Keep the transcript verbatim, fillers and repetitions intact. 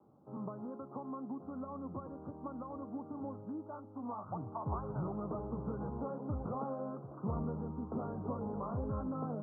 Bei mir bekommt man gute Laune, bei dir kriegt man Laune, gute Musik anzumachen. Und Junge, was du für eine Scheiße treibst, Schwamme sind die Kleinen von dem Einer, nein.